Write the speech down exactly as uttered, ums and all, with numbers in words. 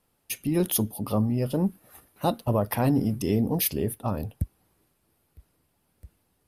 Spiel zu programmieren, hat aber keine Ideen und schläft ein.